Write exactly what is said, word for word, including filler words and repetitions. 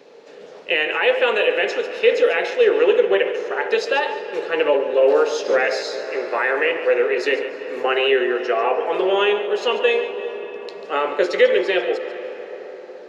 And I have found that events with kids are actually a really good way to practice that in kind of a lower stress environment where there isn't money or your job on the line or something. Um, because to give an example,